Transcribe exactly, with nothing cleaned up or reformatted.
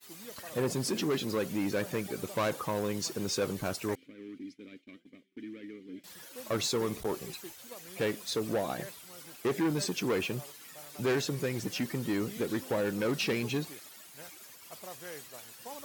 And it's in situations like these, I think, that the five callings and the seven pastoral priorities that I talk about pretty regularly are so important. Okay, so why? If you're in the situation, there are some things that you can do that require no changes